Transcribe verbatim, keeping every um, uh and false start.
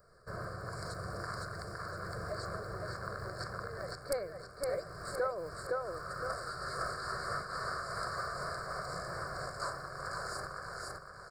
Okay, okay, go, go, go.